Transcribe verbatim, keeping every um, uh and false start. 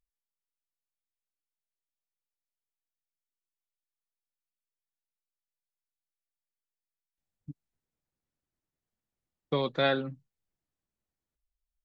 Total.